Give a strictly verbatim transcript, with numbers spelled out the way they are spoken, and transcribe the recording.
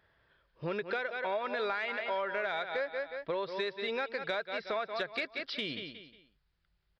हुनकर ऑनलाइन ऑर्डरक प्रोसेसिंगक गति सँ चकित छी।